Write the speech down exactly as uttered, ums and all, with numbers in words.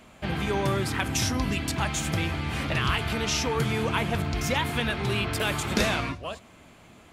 of yours have truly touched me, and I can assure you I have definitely touched them. What?